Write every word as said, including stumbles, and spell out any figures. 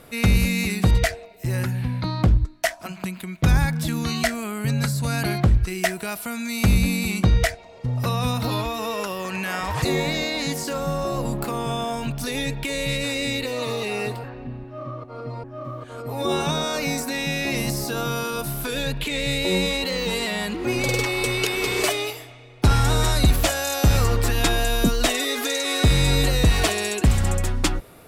Yeah, I'm thinking back to when you were in the sweater that you got from me. Oh, now it's so complicated. Why is this suffocating me?